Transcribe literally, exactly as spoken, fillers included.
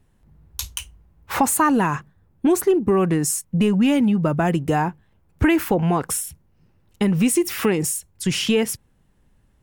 For Salah, Muslim brothers, they wear new Baba Riga, pray for mosques, and visit friends to share